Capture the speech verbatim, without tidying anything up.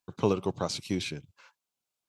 for political prosecution.